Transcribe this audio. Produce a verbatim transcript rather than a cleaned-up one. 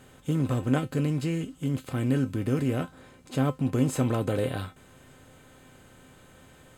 ᱤᱧ ᱵᱷᱟᱵᱽᱱᱟᱜ ᱠᱟᱹᱱᱟᱹᱧ ᱡᱮ ᱤᱧ ᱯᱷᱟᱭᱱᱮᱞ ᱵᱤᱰᱟᱹᱣ ᱨᱮᱭᱟᱜ ᱪᱟᱯ ᱵᱟᱹᱧ ᱥᱟᱢᱲᱟᱣ ᱫᱟᱲᱮᱭᱟᱜᱼᱟ ᱾